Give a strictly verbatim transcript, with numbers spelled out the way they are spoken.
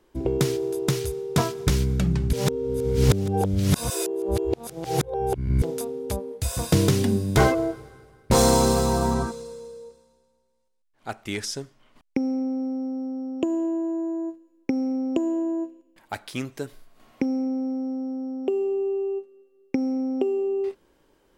A terça, a quinta